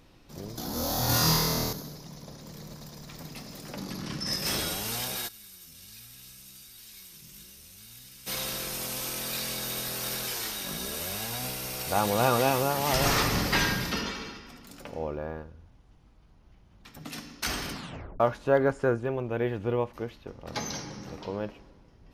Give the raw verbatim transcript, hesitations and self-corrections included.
ได้หมดแล้วหมดแล้วหมดแล้วОле. Аз ще да се взема да реже дърва вкъщи, бе. Ако меч.